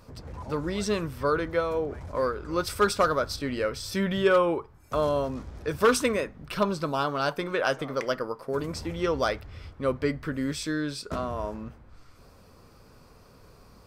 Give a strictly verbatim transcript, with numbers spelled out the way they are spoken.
the reason Vertigo, or let's first talk about Studio. Studio, um, the first thing that comes to mind when I think of it, I think of it like a recording studio, like, you know, big producers, um,